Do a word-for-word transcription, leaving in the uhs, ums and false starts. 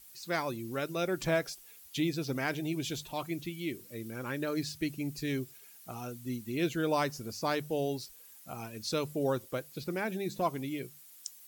value, red letter text, Jesus, imagine he was just talking to you. Amen. I know he's speaking to uh, the, the Israelites, the disciples, uh, and so forth, but just imagine he's talking to you.